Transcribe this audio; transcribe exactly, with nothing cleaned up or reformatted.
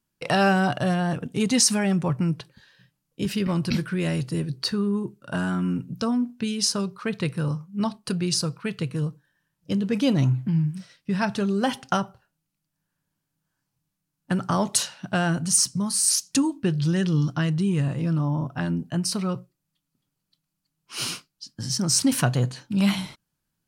Uh, uh, it is very important, if you want to be creative, to um, don't be so critical, not to be so critical in the beginning. Mm. You have to let up and out uh, this most stupid little idea, you know, and, and sort of sniff at it. Yeah.